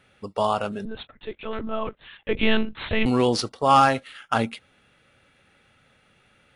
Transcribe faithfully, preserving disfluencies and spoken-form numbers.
the bottom in this particular mode. Again, same rules apply. I